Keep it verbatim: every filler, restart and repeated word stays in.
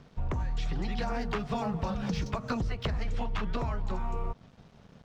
J'finis carré devant le bas, j'suis pas comme ces carrés font tout dans le dos.